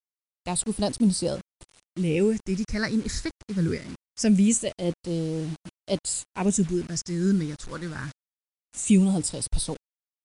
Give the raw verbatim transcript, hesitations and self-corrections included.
der skulle Finansministeriet lave det, de kalder en effektevaluering, som viste, at, øh, at arbejdsudbuddet var steget med, jeg tror, det var fire hundrede og halvtreds personer.